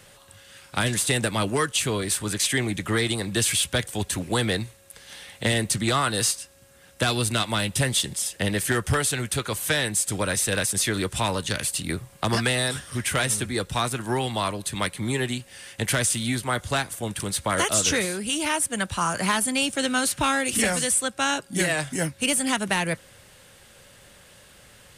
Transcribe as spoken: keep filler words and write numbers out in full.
I understand that my word choice was extremely degrading and disrespectful to women. And to be honest, that was not my intentions. And if you're a person who took offense to what I said, I sincerely apologize to you. I'm a man who tries to be a positive role model to my community and tries to use my platform to inspire That's others. That's true. He has been a positive, hasn't he, for the most part, except yeah. for the slip up? Yeah. yeah. yeah. He doesn't have a bad rep.